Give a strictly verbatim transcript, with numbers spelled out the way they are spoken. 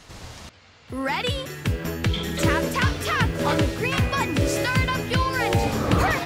Ready? Tap, tap, tap on the green button to start up your engine.